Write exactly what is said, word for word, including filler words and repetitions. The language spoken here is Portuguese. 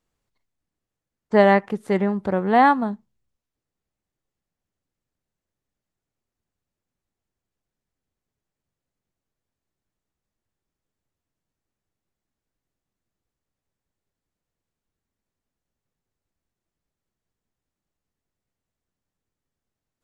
Será que seria um problema?